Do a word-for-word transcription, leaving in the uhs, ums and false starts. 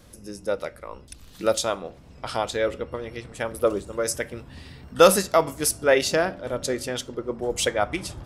This Datacron. Dlaczego? Aha, czy ja już go pewnie kiedyś musiałem zdobyć, no bo jest w takim dosyć obvious place'ie, raczej ciężko by go było przegapić.